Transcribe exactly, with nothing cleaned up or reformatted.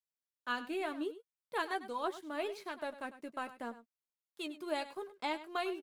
আগে আমি টানা দশ মাইল সাঁতার কাটতে পারতাম, কিন্তু এখন এক মাইল